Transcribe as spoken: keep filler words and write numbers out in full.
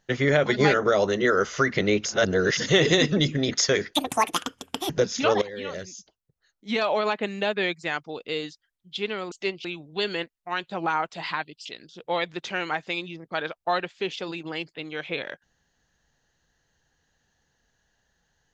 If you have a unibrow, then you're a freaking eight thunder, and you need to plug that. That's you know, hilarious. You know, yeah, or like another example is generally, essentially, women aren't allowed to have extensions, or the term I think using quite is artificially lengthen your hair.